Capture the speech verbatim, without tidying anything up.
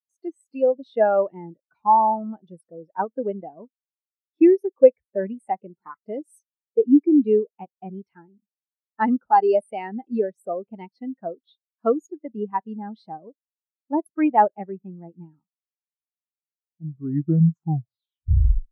to steal the show and calm just goes out the window, here's a quick thirty second practice that you can do at any time. I'm Claudia Sam, your Soul Connection coach, host of the Be Happy Now show. Let's breathe out everything right now. And breathe in full.